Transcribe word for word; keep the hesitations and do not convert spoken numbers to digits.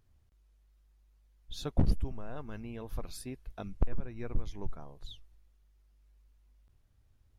S'acostuma a amanir el farcit amb pebre i herbes locals.